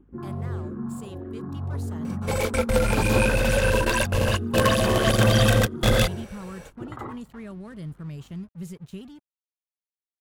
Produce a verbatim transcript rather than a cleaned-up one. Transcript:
And now, save fifty percent. J D Power twenty twenty-three award information, visit J D